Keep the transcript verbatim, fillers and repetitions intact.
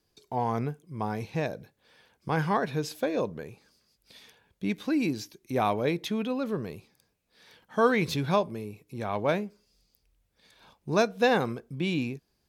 on my head. My heart has failed me. Be pleased, Yahweh, to deliver me. Hurry to help me, Yahweh. Let them be